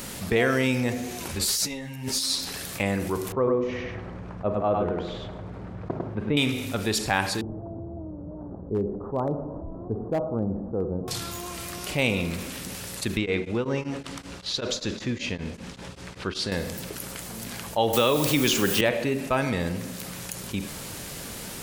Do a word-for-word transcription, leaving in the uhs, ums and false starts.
bearing the sins and reproach of others. The theme of this passage is Christ, the suffering servant, came to be a willing substitution for sin. Although he was rejected by men, he